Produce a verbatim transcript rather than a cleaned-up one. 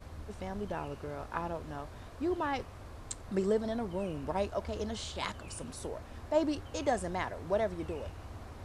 The Family Dollar, girl. I don't know. You might be living in a room, right? Okay, in a shack of some sort. Baby, it doesn't matter. Whatever you're doing.